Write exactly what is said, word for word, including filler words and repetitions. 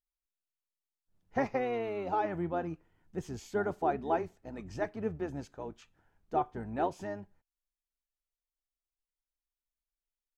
Hey, hi everybody. This is Certified Life and Executive Business Coach, Doctor Nelson